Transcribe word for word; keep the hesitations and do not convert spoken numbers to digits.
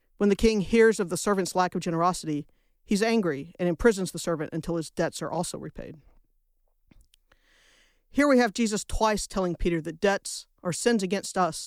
When the king hears of the servant's lack of generosity, he's angry and imprisons the servant until his debts are also repaid. Here we have Jesus twice telling Peter that debts or sins against us